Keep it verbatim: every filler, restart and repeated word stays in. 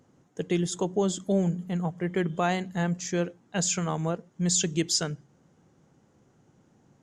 The telescope was owned and operated by an amateur astronomer, Mister Gibson.